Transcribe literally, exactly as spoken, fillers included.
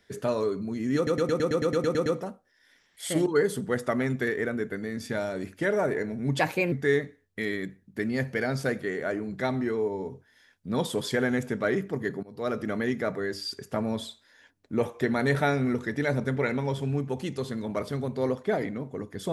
estado muy idiota. Sí. Sube, supuestamente eran de tendencia de izquierda, digamos, mucha gente eh, tenía esperanza de que hay un cambio, ¿no?, social en este país, porque como toda Latinoamérica, pues estamos, los que manejan, los que tienen la sartén por el mango son muy poquitos en comparación con todos los que hay, ¿no? Con los que son.